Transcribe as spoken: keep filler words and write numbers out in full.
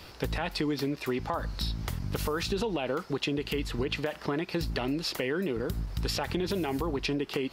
The tattoo is in three parts. The first is a letter, which indicates which vet clinic has done the spay or neuter. The second is a number, which indicates